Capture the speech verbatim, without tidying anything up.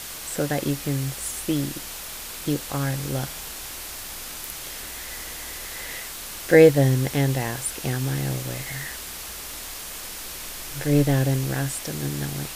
so that you can see you are love. Breathe in and ask, am I aware? Breathe out and rest in the knowing.